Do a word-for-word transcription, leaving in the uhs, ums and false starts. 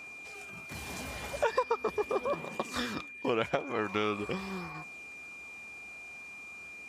Whatever, dude.